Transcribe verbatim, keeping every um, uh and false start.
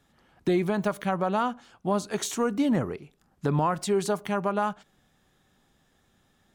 The event of Karbala was extraordinary. The martyrs of Karbala